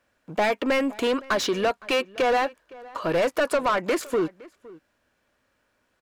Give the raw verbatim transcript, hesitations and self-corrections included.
Batman theme आशिल्लो cake केल्यार खरेंच ताचो वाडदीस फुल